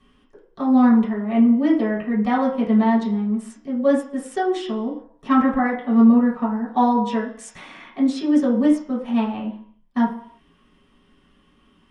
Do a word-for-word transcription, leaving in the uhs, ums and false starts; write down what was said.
alarmed her and withered her delicate imaginings. It was the social counterpart of a motor car, all jerks, and she was a wisp of hay, a